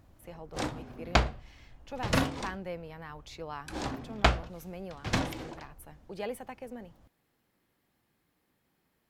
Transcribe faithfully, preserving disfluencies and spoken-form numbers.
siahol do svojich firiem. Čo vás pandémia naučila? Čo vám možno zmenila v práce? Udiali sa také zmeny?